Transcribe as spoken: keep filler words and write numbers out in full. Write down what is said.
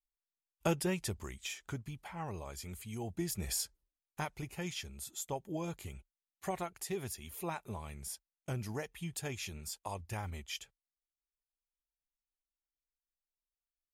A data breach could be paralyzing for your business. Applications stop working, productivity flatlines, and reputations are damaged.